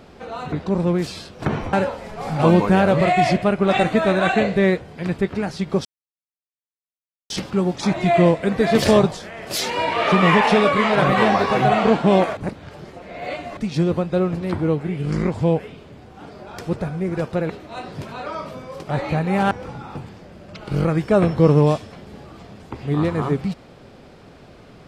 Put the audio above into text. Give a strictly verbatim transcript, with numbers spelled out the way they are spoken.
El cordobés a votar, a participar con la tarjeta de la gente en este clásico ciclo boxístico en T C Sports. Somos boxeo de primera, mediante pantalón rojo, martillo de pantalón negro, gris, rojo, botas negras para el a escanear, radicado en Córdoba, Milenes de